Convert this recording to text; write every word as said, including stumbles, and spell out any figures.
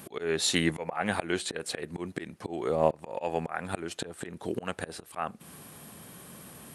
øh, sige, hvor mange har lyst til at tage et mundbind på, og, og hvor mange har lyst til at finde coronapasset frem.